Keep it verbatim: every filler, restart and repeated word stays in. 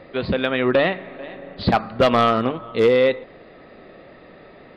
വസല്ലമയുടെ ശബ്ദമാണ് ഏറ്റവും